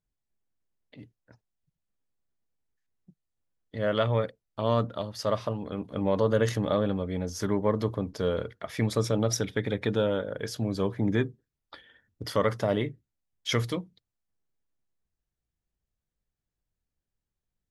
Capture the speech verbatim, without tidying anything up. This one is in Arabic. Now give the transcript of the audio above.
يا لهوي. اه اه بصراحة الم- الموضوع ده رخم قوي لما بينزلوه. برضو كنت في مسلسل نفس الفكرة كده اسمه ذا ووكينج ديد، اتفرجت عليه، شفته.